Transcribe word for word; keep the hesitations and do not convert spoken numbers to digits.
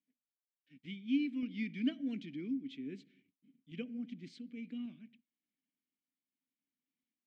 The evil you do not want to do, which is, you don't want to disobey God.